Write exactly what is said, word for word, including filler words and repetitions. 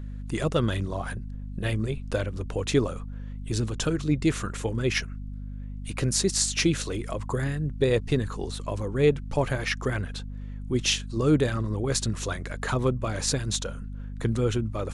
The other main line, namely that of the Portillo, is of a totally different formation. It consists chiefly of grand bare pinnacles of a red potash granite, which low down on the western flank are covered by a sandstone, converted by the